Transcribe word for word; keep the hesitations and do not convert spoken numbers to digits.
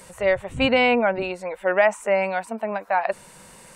say for feeding, or they're using it for resting or something like that.